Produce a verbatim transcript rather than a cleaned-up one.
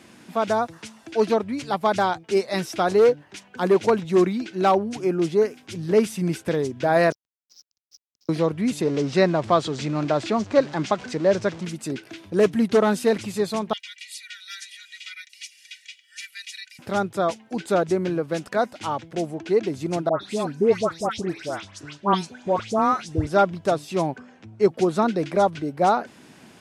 Fada. Aujourd'hui, la Fada est installée à l'école Diori, là où est logé les sinistrés. D'ailleurs, aujourd'hui, c'est les jeunes face aux inondations. Quel impact sur leurs activités? Les pluies torrentielles qui se sont abattues sur la région de Maradi le trente août deux mille vingt-quatre a provoqué des inondations dévastatrices, emportant des habitations et causant des graves dégâts.